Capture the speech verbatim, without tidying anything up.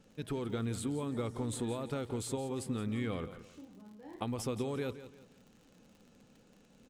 të organizuar nga Konsullata e Kosovës në New York. Ambasadorja